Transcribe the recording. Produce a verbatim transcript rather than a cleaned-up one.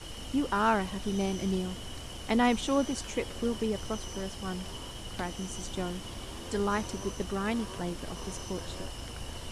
You are a happy man, Anil, and I am sure this trip will be a prosperous one, cried Missus Joe, delighted with the briny flavour of this courtship.